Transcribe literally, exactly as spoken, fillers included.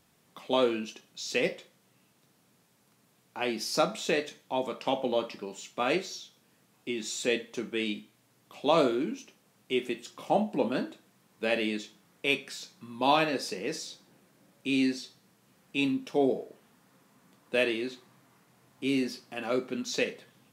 closed set, a subset of a topological space is said to be closed if its complement, that is x minus s, is in Tor, that is, is an open set.